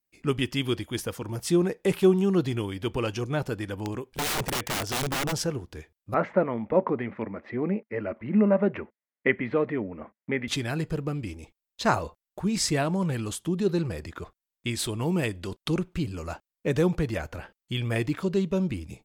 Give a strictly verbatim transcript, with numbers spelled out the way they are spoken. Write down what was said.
L'obiettivo di questa formazione è che ognuno di noi, dopo la giornata di lavoro, rientri a casa in buona salute. Bastano un poco di informazioni e la pillola va giù. Episodio uno. Medicinali per bambini. Ciao, qui siamo nello studio del medico. Il suo nome è Dottor Pillola ed è un pediatra, il medico dei bambini.